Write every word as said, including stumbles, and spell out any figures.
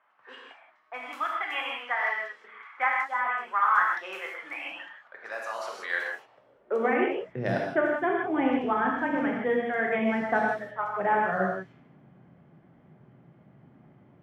And he looks at me and he says, "Stepdaddy Ron gave it to me." Okay, that's also weird. Right? Yeah. So at some point, while I'm talking to my sister, getting my stuff in the truck, whatever,